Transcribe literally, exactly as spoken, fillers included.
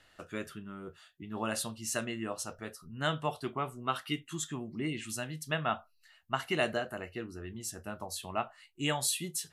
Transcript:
ça peut être une, une relation qui s'améliore, ça peut être n'importe quoi. Vous marquez tout ce que vous voulez et je vous invite même à marquer la date à laquelle vous avez mis cette intention-là. Et ensuite,